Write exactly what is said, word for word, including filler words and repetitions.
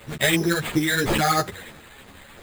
anger, fear, shock,